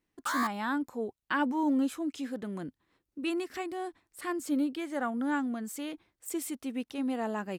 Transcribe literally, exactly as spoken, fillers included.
फावथिनाया आंखौ आबुङै समखिहोदोंमोन, बेनिखायनो सानसेनि गेजेरावनो आं मोनसे सीसीटीवी केमेरा लागायदोंमोन।